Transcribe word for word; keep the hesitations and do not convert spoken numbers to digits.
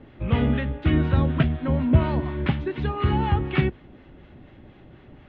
Lonely tears I wet no more since your love came.